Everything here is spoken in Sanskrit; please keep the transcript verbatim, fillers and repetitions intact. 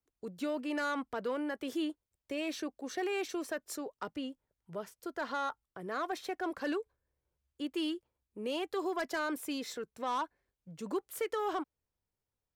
उद्योगिनां पदोन्नतिः तेषु कुशलेषु सत्सु अपि वस्तुतः अनावश्यकं खलु इति नेतुः वचांसि श्रुत्वा जुगुप्सितोऽहम्।